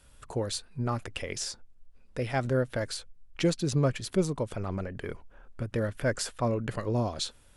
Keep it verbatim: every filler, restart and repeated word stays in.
Of course, not the case. They have their effects just as much as physical phenomena do, but their effects follow different laws.